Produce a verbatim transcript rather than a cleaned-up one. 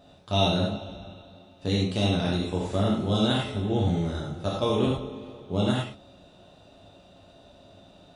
قال فإن كان عليه خفان ونحوهما، فقوله ونحو